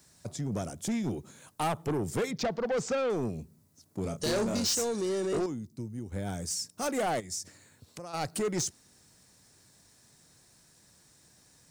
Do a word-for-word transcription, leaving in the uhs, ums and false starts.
Baratinho, aproveite a promoção por apenas é um bichão mesmo, hein? oito mil reais. Aliás, para aqueles